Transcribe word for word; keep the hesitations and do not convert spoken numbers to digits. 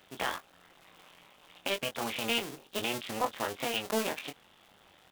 다. 예비 통신은 이는 중국 전체 인구 육십